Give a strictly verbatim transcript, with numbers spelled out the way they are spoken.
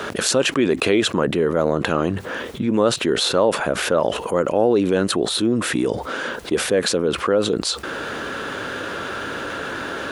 If such be the case, my dear Valentine, you must yourself have felt, or at all events will soon feel, the effects of his presence.